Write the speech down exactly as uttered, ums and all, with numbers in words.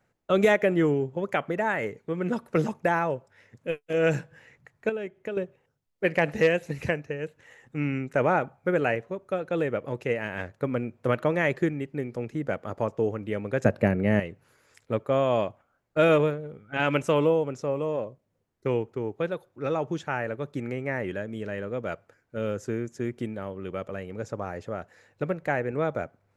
ต้องแยกกันอยู่เพราะว่ากลับไม่ได้เพราะมันล็อกมันล็อกดาวน์เออก็เลยก็เลยเป็นการเทสเป็นการเทสอืมแต่ว่าไม่เป็นไรพวกก็ก็เลยแบบโอเคอ่าอ่าก็มันแต่มันก็ง่ายขึ้นนิดนึงตรงที่แบบอ่ะพอตัวคนเดียวมันก็จัดการง่ายแล้วก็เอออ่ามันโซโล่มันโซโล่ถูกถูกเพราะแล้วแล้วเราผู้ชายเราก็กินง่ายๆอยู่แล้วมีอะไรเราก็แบบเออซื้อซื้อกินเอาหรือแบบอะไรอย่างเงี้ยมันก็สบายใช่ป่ะแล้วมันกลายเป็นว่าแบบ